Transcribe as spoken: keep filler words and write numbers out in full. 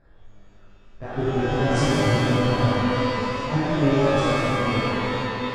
That would be